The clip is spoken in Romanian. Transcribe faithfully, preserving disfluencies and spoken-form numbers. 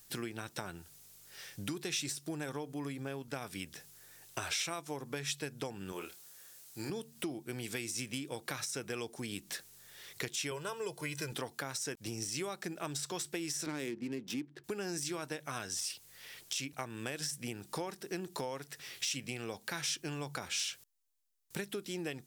lui Natan: du-te și spune robului meu David, așa vorbește Domnul, nu tu îmi vei zidi o casă de locuit, căci eu n-am locuit într-o casă din ziua când am scos pe Israel din Egipt până în ziua de azi, ci am mers din cort în cort și din locaș în locaș. Pretutindeni